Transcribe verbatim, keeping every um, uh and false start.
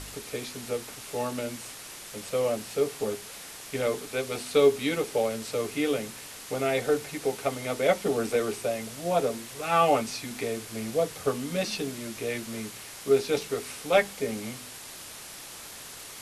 expectations of performance, and so on and so forth, you know, that was so beautiful and so healing. When I heard people coming up afterwards, they were saying, what allowance you gave me, what permission you gave me. It was just reflecting